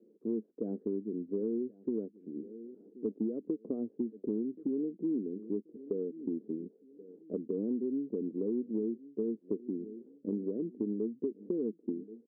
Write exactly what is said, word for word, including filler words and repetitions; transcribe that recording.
were scattered in various directions, but the upper classes came to an agreement with the Syracusans, abandoned and laid waste their city, and went and lived at Syracuse.